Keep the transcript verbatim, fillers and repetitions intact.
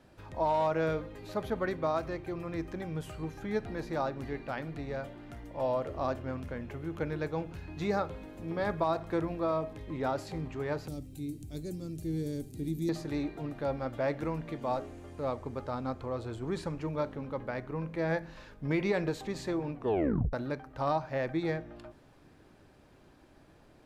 और सबसे बड़ी बात है कि उन्होंने इतनी मसरूफियत में से आज मुझे टाइम दिया और आज मैं उनका इंटरव्यू करने लगा हूँ। जी हाँ, मैं बात करूँगा यासीन जोया साहब की। अगर मैं उनके प्रीवियसली उनका मैं बैकग्राउंड की बात तो आपको बताना थोड़ा सा ज़रूरी समझूंगा कि उनका बैकग्राउंड क्या है। मीडिया इंडस्ट्री से उनको ताल्लुक़ था, है भी है।